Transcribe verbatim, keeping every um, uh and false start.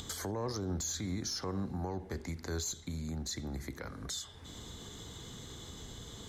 Les flors en si són molt petites i insignificants.